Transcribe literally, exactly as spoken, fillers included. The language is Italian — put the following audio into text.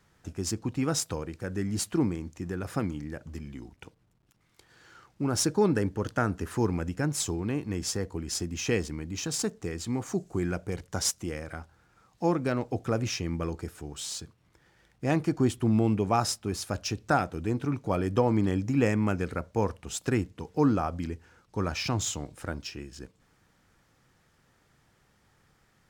esecutiva storica degli strumenti della famiglia del liuto. Una seconda importante forma di canzone nei secoli sedicesimo e diciassettesimo fu quella per tastiera, organo o clavicembalo che fosse. È anche questo un mondo vasto e sfaccettato, dentro il quale domina il dilemma del rapporto stretto o labile con la chanson francese.